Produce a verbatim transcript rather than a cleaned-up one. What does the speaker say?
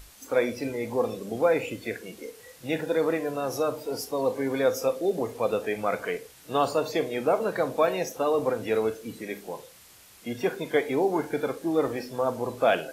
Строительные горнодобывающие техники. Некоторое время назад стала появляться обувь под этой маркой, ну а совсем недавно компания стала брендировать и телефон. И техника, и обувь Caterpillar весьма брутальны.